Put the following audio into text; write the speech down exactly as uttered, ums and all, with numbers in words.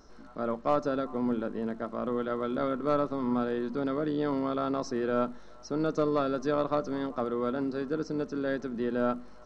ولو قاتلكم الذين كفروا لولوا الأدبار ثم لا يجدون وليا ولا نصيرا. سنة الله التي قد خلت من قبل ولن تجد لسنة الله تبديلا.